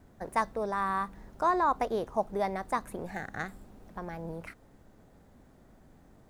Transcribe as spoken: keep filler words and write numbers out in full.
หลังจากตุลาก็รอไปอีกหกเดือนนับจากสิงหาประมาณนี้ค่ะ